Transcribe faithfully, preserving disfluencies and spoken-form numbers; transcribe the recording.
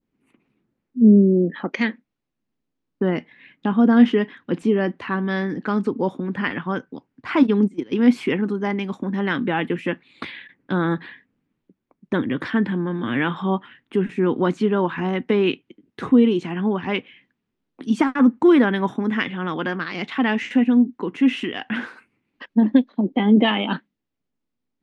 嗯，好看。对，然后当时我记着他们刚走过红毯，然后我太拥挤了，因为学生都在那个红毯两边儿，就是，嗯，等着看他们嘛。然后就是我记着我还被推了一下，然后我还一下子跪到那个红毯上了，我的妈呀，差点摔成狗吃屎。好尴尬呀。